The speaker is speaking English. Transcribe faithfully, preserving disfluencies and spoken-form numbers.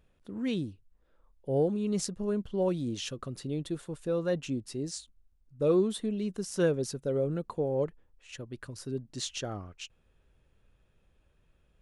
Three, all municipal employees shall continue to fulfill their duties. Those who leave the service of their own accord shall be considered discharged.